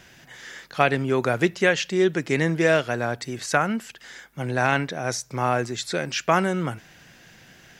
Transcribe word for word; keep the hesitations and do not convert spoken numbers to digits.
Gerade im Yoga-Vidya-Stil beginnen wir relativ sanft. Man lernt erstmal, sich zu entspannen. Man